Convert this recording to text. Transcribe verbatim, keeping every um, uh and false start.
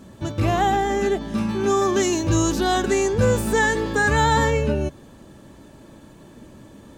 Me quer no lindo jardim de Santarém.